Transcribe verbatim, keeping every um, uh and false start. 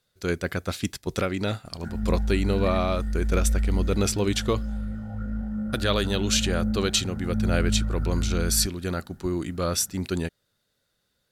To je taká tá fit potravina, alebo proteínová, to je teraz také moderné slovíčko. A ďalej nelúštia, to väčšinou býva ten najväčší problém, že si ľudia nakupujú iba s týmto nejakým